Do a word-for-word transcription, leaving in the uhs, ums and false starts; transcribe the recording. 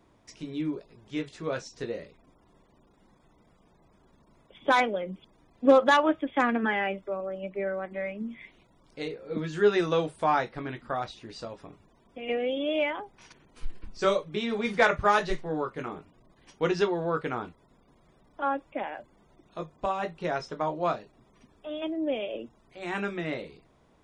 can you give to us today? Silence. Well, that was the sound of my eyes rolling, if you were wondering. It, it was really lo-fi coming across your cell phone. Yeah. So, B, we've got a project we're working on. What is it we're working on? Podcast. A podcast about what? Anime. Anime.